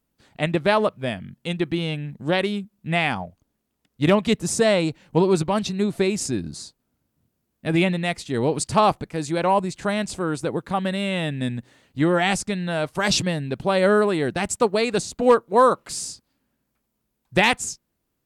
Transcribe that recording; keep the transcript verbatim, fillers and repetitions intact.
and develop them into being ready now. You don't get to say, well, it was a bunch of new faces at the end of next year. Well, it was tough because you had all these transfers that were coming in and you were asking uh, freshmen to play earlier. That's the way the sport works. That's